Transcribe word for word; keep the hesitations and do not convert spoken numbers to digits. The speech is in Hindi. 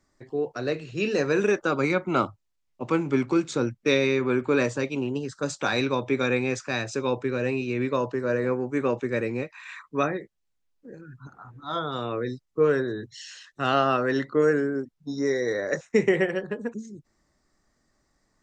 को अलग ही लेवल रहता भाई अपना। अपन बिल्कुल चलते हैं, बिल्कुल ऐसा है कि नहीं नहीं इसका स्टाइल कॉपी करेंगे, इसका ऐसे कॉपी करेंगे, ये भी कॉपी करेंगे, वो भी कॉपी करेंगे भाई। हाँ बिल्कुल। हाँ बिल्कुल। ये